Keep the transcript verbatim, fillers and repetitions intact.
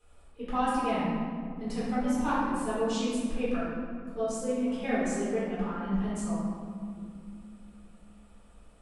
He paused again, and took from his pocket several sheets of paper, closely and carelessly written upon in pencil.